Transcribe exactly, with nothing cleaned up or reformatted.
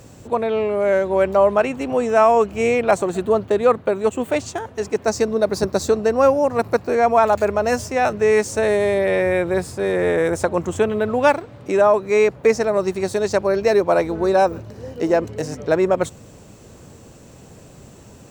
Con el eh, gobernador marítimo, y dado que la solicitud anterior perdió su fecha, es que está haciendo una presentación de nuevo respecto, digamos, a la permanencia de, ese, de, ese, de esa construcción en el lugar, y dado que pese a la notificación hecha por el diario para que pudiera ella, la misma persona